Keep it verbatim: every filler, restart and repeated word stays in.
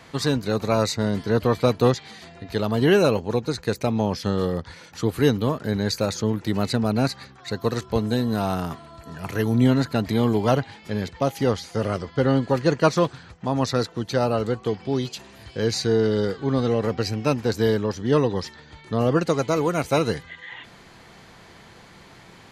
No sé, entre otras, entre otros datos, que la mayoría de los brotes que estamos eh, sufriendo en estas últimas semanas se corresponden a, a reuniones que han tenido lugar en espacios cerrados. Pero en cualquier caso, vamos a escuchar a Alberto Puig, es eh, uno de los representantes de los biólogos. Don Alberto, ¿qué tal? Buenas tardes.